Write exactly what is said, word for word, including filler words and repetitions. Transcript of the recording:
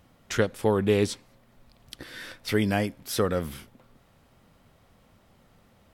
trip, four days, three night sort of